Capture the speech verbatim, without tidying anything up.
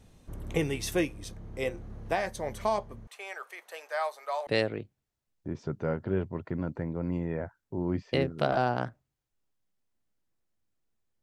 in these fees, and that's on top of ten or fifteen thousand dollars. Perry. Eso te va a creer porque no tengo ni idea. Uy, sí. Epa.